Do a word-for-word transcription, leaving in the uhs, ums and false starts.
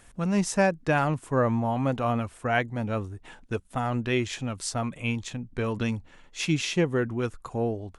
When they sat down for a moment on a fragment of the foundation of some ancient building, she shivered with cold.